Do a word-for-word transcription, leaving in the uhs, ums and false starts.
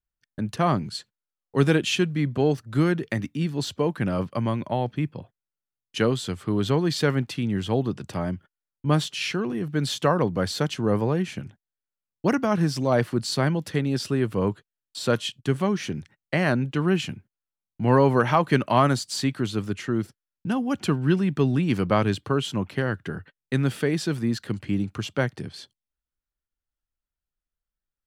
and tongues, or that it should be both good and evil spoken of among all people. Joseph, who was only seventeen years old at the time, must surely have been startled by such a revelation. What about his life would simultaneously evoke such devotion and derision? Moreover, how can honest seekers of the truth know what to really believe about his personal character in the face of these competing perspectives?